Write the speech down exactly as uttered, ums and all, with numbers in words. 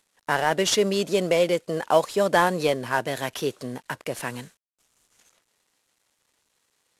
Arabische Medien meldeten, auch Jordanien habe Raketen abgefangen.